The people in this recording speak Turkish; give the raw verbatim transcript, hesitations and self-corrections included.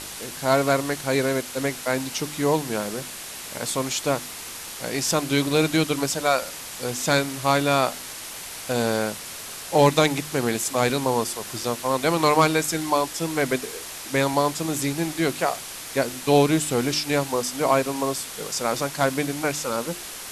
e, karar vermek, hayır evet demek bence çok iyi olmuyor abi. Yani sonuçta e, insan duyguları diyordur mesela, e, sen hala e, oradan gitmemelisin, ayrılmamalısın o kızdan falan diyor. Ama normalde senin mantığın ve bede- benim mantığının, zihnin diyor ki ya doğruyu söyle, şunu yapmalısın diyor, ayrılmalısın diyor. Mesela sen kalbini dinlersen abi,